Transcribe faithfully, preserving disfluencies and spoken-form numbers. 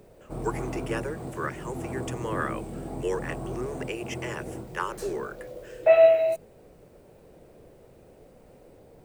Working together for a healthier tomorrow. More at bloom h f dot org.